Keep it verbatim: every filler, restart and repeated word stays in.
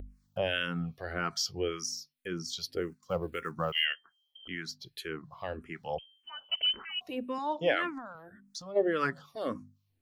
and perhaps was is just a clever bit of rhetoric used to harm people. People? Yeah. Never. So whenever you're like, huh,